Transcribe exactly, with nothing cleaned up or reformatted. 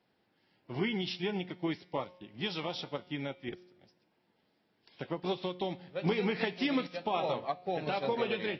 Вы не член никакой из партий. Где же ваша партийная ответственность? Так вопрос о том, мы, мы хотим экспатов. О ком, о ком это о ком идет речь?